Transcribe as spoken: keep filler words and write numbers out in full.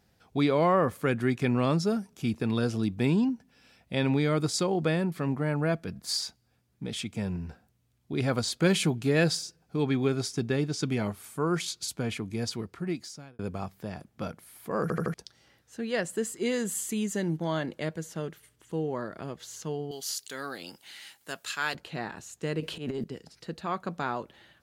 We are Frederic Inranza, Keith and Leslie Bean, and we are the soul band from Grand Rapids, Michigan. We have a special guest who will be with us today. This will be our first special guest. We're pretty excited about that. But first... So yes, this is season one, episode four of Soul Stirring, the podcast dedicated to talk about